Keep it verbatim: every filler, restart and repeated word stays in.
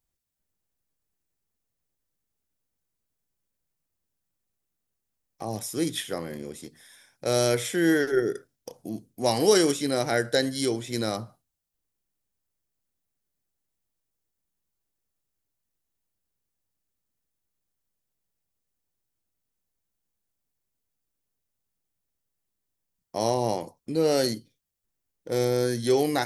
啊，Switch 上面的游戏，呃，是网网络游戏呢，还是单机游戏呢？哦，那呃，有哪